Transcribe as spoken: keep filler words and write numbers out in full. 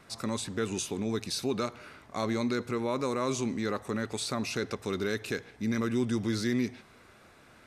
nosi bezuslovno uvek i svuda, ali onda je prevladao razum, jer ako neko sam šeta pored reke i nema ljudi u blizini,